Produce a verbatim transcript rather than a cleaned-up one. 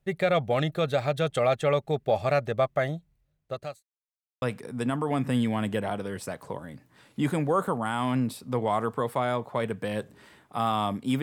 ଆମେରିକାର ବଣିକ ଜାହାଜ ଚଳାଚଳକୁ ପହରା ଦେବା ପାଇଁ ତଥା Like the number one thing you want to get out of there is that chlorine. You can work around the water profile quite a bit. Um, even